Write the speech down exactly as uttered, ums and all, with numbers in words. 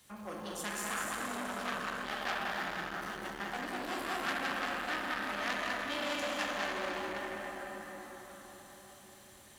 ผลอีกสักสามชั่วโมงค่ะแล้วกลับมานะคะตอนนี้ไม่สามารถไม่ได้จะกลับไปเลย